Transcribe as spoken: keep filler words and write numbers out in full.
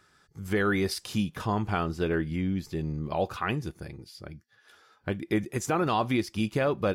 various key compounds that are used in all kinds of things. Like, I, it, it's not an obvious geek out, but